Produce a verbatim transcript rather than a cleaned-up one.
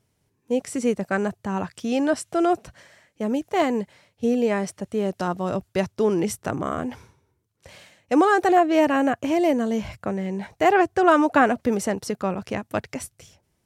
Miksi siitä kannattaa olla kiinnostunut ja miten hiljaista tietoa voi oppia tunnistamaan. Ja mulla on tänään vieraana Helena Lehkonen. Tervetuloa mukaan Oppimisen psykologia podcastiin.